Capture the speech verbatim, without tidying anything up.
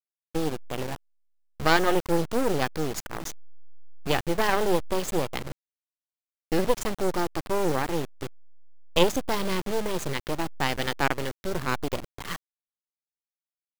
viivyttelyä, vaan oli kuin tuuli ja tuiskaus. Ja hyvä oli, ettei sietänyt. Yhdeksän kuukautta koulua riitti. Ei sitä enää viimeisenä kevätpäivänä tarvinnut turhaa pidentää.